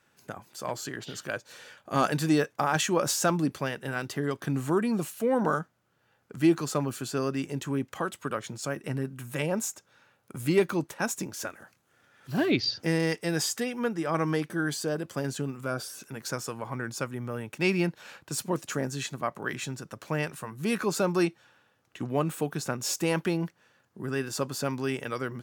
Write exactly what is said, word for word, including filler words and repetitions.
No, it's all seriousness, guys. Uh, into the Oshawa Assembly Plant in Ontario, converting the former vehicle assembly facility into a parts production site and advanced vehicle testing center. Nice. In, in a statement, the automaker said it plans to invest in excess of one hundred seventy million Canadian to support the transition of operations at the plant from vehicle assembly to one focused on stamping, related subassembly, and other